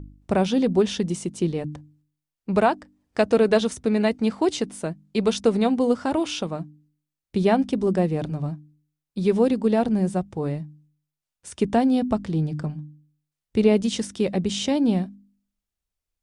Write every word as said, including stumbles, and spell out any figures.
Прожили больше десяти лет. Брак, который даже вспоминать не хочется, ибо что в нем было хорошего? Пьянки благоверного. Его регулярные запои. Скитания по клиникам. Периодические обещания.